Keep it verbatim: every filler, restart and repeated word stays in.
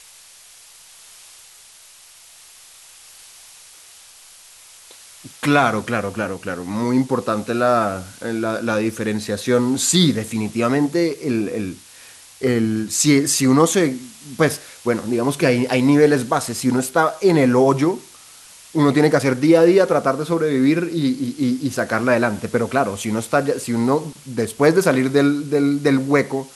Claro, claro, claro, claro. Muy importante la, la, la diferenciación. Sí, definitivamente el, el, el, si, si uno se, pues bueno, digamos que hay, hay niveles bases. Si uno está en el hoyo, uno tiene que hacer día a día, tratar de sobrevivir y, y- y- y sacarla adelante. Pero claro, si uno está, ya- si uno después de salir del, del, del hueco,